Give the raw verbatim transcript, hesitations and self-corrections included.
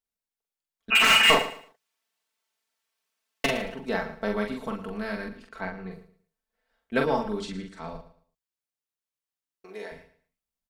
แก้ทุกอย่างไปไว้ที่คนตรงหน้านั้นอีกครั้งหนึ่งแล้วมองดูชีวิตเขาเหนื่อย